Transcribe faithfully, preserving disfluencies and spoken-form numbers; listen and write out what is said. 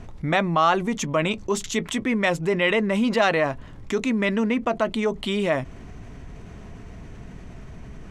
ਮੈਂ ਮਾਲ ਵਿੱਚ ਬਣੀ ਉਸ ਚਿਪਚਿਪੀ ਮੈਸ ਦੇ ਨੇੜੇ ਨਹੀਂ ਜਾ ਰਿਹਾ ਕਿਉਂਕਿ ਮੈਨੂੰ ਨਹੀਂ ਪਤਾ ਕਿ ਉਹ ਕੀ ਹੈ।